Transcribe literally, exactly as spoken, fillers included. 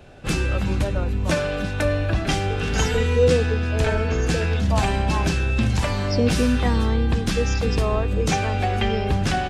amuda dot com. Check-in time in this resort is one p m